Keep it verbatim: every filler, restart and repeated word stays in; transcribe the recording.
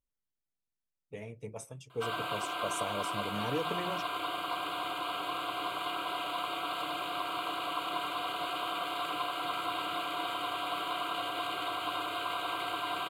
Tem, tem bastante coisa que eu posso te passar relacionada à minha área. Eu também gosto.